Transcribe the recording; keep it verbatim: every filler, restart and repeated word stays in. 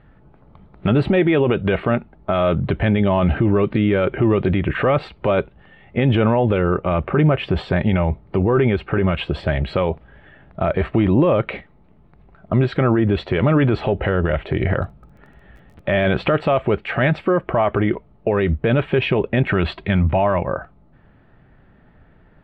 Now this may be a little bit different uh, depending on who wrote the uh, who wrote the deed of trust, but in general they're uh, pretty much the same. You know, the wording is pretty much the same. So uh, if we look, I'm just going to read this to you. I'm going to read this whole paragraph to you here. And it starts off with transfer of property or a beneficial interest in borrower.